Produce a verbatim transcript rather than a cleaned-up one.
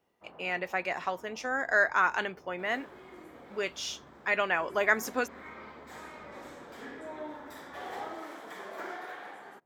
and if I get health insurance or uh, unemployment, which I don't know. Like I'm supposed